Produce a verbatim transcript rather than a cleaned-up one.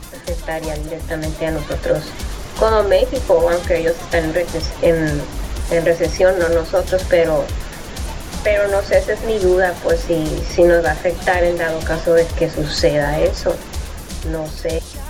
afectaría directamente a nosotros como México, aunque ellos están en, en, en recesión, no nosotros, pero pero no sé, esa es mi duda, pues si, si nos va a afectar en dado caso de que suceda eso, no sé.